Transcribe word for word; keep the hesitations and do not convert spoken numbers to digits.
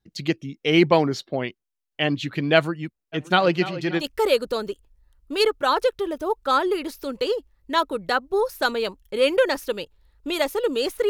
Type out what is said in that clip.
to get the A bonus point, and you can never you. It's not like if you did it. తిక్కరేగుతోంది. మీరు ప్రాజెక్టులతో కాళ్ళు ఇడుస్తుంటే నాకు డబ్బు, సమయం రెండూ నష్టమే. మీరసలు మేస్త్రీ